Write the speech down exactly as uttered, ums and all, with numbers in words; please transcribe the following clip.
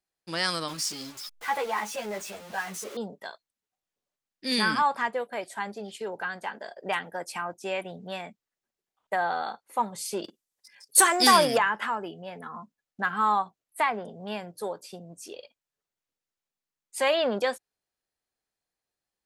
什么样的东西？它的牙线的前端是硬的，嗯，然后它就可以穿进去我刚刚讲的两个桥接里面的缝隙，钻到牙套里面哦，嗯、然后在里面做清洁。所以你就